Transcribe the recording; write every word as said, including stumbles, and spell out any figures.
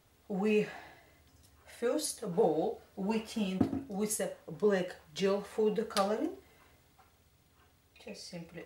we first bowl we tint with a black gel food coloring. Just simply